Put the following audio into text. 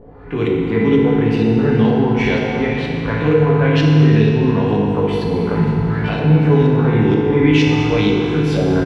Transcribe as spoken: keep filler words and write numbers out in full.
Турин, где будут определены новые участки, которые мы также передадим новым собственникам. Отметил Михаил Ильич на своей официальной